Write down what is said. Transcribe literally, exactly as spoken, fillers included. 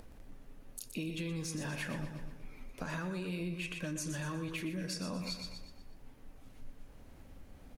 Aging is natural, but how we age depends on how we treat ourselves.